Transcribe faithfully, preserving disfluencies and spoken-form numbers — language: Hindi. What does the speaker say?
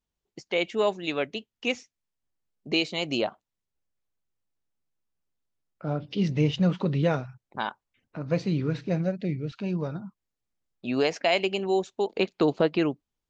स्टैचू ऑफ लिबर्टी किस देश ने दिया? अ, किस देश ने उसको दिया? हाँ, अ, वैसे यूएस के अंदर है तो यूएस का ही हुआ ना? यूएस का है, लेकिन वो उसको एक तोहफा के रूप